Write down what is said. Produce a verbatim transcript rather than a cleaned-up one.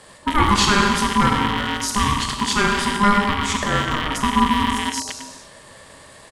The shadows of memory are exposed to the shadows of memory.